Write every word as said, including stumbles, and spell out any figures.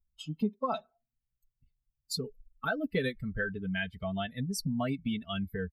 she kicked butt. So I look at it compared to the Magic Online, and this might be an unfair